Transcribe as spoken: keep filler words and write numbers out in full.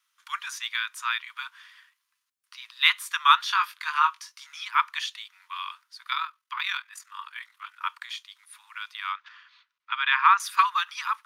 Bundesliga-Zeit über die letzte Mannschaft gehabt, die nie abgestiegen war. Sogar Bayern ist mal irgendwann abgestiegen vor hundert Jahren. Aber der H S V war nie abgestiegen.